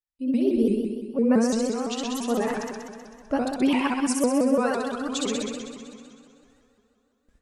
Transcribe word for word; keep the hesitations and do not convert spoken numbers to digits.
Maybe we must search for that, but we have his own word to contrary.